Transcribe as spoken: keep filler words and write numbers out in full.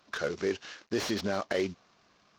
COVID. This is now a